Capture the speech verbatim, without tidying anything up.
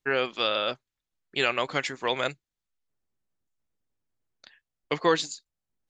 of uh, you know, No Country for Old Men. Of course, it's